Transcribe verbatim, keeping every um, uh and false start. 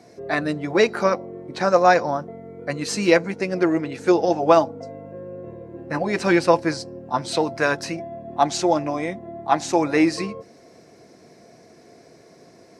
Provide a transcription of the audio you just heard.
and then you wake up, you turn the light on, and you see everything in the room and you feel overwhelmed. Then what you tell yourself is, I'm so dirty, I'm so annoying, I'm so lazy.